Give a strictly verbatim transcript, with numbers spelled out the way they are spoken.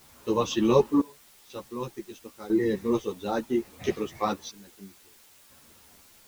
Το Βασιλόπουλο ξαπλώθηκε στο χαλί εμπρός στο τζάκι και προσπάθησε να κοιμηθεί.